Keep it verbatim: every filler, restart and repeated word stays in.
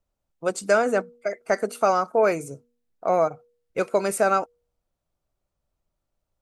Vou te dar um exemplo. Quer, quer que eu te fale uma coisa? Ó, eu comecei a,